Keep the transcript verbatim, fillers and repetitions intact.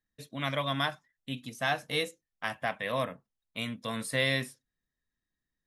es una droga más y quizás es hasta peor. Entonces,